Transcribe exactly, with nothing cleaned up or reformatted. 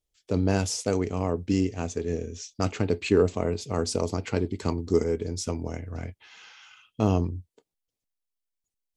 the mess that we are be as it is, not trying to purify ourselves, not trying to become good in some way, right? Um,